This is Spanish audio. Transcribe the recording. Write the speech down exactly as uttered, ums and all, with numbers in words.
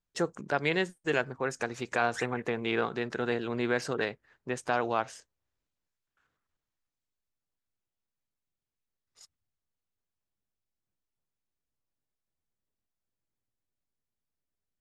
hecho, también es de las mejores calificadas, tengo entendido, dentro del universo de, de Star Wars.